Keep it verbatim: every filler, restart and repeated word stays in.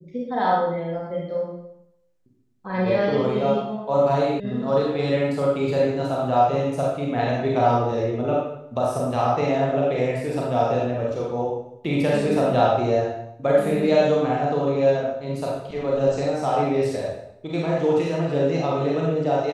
फिर खराब हो जाएगा फिर तो आने वही तो वाली भैया। पीढ़ी को। और भाई हम्म। और ये पेरेंट्स और टीचर इतना समझाते हैं, इन सबकी मेहनत भी खराब हो जाएगी। मतलब बस समझाते हैं, मतलब पेरेंट्स भी समझाते हैं अपने बच्चों को, टीचर्स भी हम्म। समझाती है, बट फिर भी हम्म। यार जो मेहनत हो रही है इन सब की वजह से ना सारी वेस्ट है। क्योंकि भाई जो चीज़ हमें जल्दी अवेलेबल मिल जाती है